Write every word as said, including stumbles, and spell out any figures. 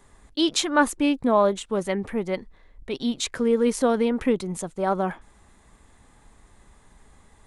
Each, it must be acknowledged, was imprudent, but each clearly saw the imprudence of the other.